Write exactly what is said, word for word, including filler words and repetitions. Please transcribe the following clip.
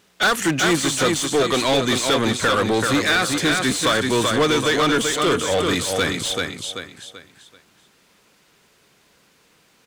After Jesus had spoken all these seven parables, he asked his disciples whether they understood all these things.